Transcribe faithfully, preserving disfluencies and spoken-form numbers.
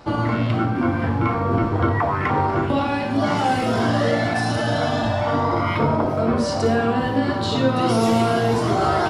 Staring at your eyes like